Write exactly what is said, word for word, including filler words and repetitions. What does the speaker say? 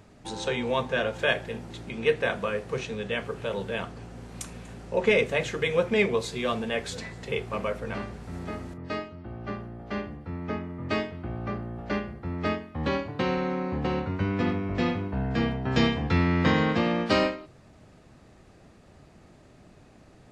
And so you want that effect, and you can get that by pushing the damper pedal down. Okay, thanks for being with me. We'll see you on the next tape. Bye-bye for now.